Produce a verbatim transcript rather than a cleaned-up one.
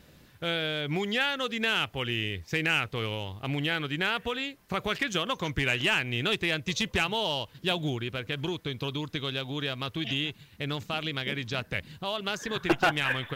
Eh, Mugnano di Napoli, sei nato a Mugnano di Napoli, fra qualche giorno compirai gli anni, noi ti anticipiamo gli auguri perché è brutto introdurti con gli auguri a Matuidi e non farli magari già a te, o al massimo ti richiamiamo in